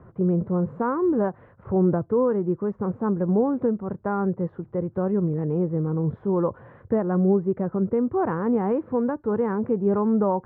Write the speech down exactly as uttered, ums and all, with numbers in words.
Divertimento Ensemble, fondatore di questo ensemble molto importante sul territorio milanese, ma non solo, per la musica contemporanea, e fondatore anche di Rondò,